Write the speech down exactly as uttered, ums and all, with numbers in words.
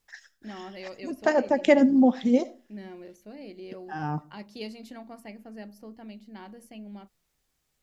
Não, eu, eu sou Tá, tá ele. querendo morrer? Não, eu sou ele. Eu, Ah, aqui a gente não consegue fazer absolutamente nada sem uma